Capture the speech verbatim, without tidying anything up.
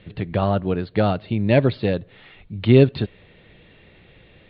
to God what is God's. He never said, give to